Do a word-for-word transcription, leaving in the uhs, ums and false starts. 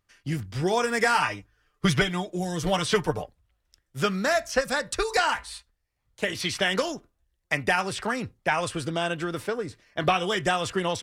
You've brought in a guy who's been or has won a Super Bowl. The Mets have had two guys, Casey Stengel and Dallas Green. Dallas was the manager of the Phillies. And by the way, Dallas Green also